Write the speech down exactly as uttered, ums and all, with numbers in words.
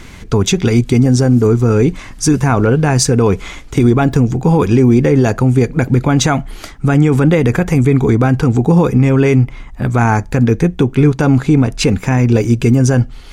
tổ chức lấy ý kiến nhân dân đối với dự thảo luật đất đai sửa đổi, thì Ủy ban Thường vụ Quốc hội lưu ý đây là công việc đặc biệt quan trọng và nhiều vấn đề được các thành viên của Ủy ban Thường vụ Quốc hội nêu lên và cần được tiếp tục lưu tâm khi mà triển khai lấy ý kiến nhân dân.